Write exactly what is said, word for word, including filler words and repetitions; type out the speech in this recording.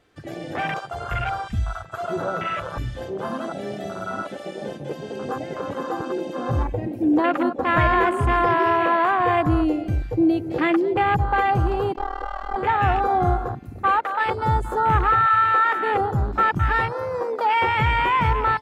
नवका सारी निखंड पहिरालो अपन सुहाग अखंड